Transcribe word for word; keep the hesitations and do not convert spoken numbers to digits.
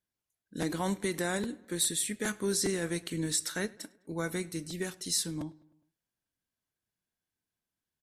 La grande pédale peut se superposer avec une strette ou avec des divertissements.